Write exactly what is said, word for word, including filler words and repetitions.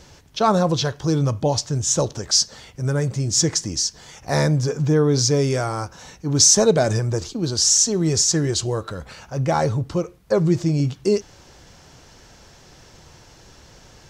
John Havlicek played in the Boston Celtics in the nineteen sixties, and there was a, uh, it was said about him that he was a serious, serious worker, a guy who put everything he,